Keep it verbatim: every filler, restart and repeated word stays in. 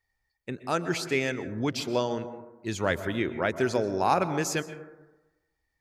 and understand which loan is right for you, right? There's a lot of misinformation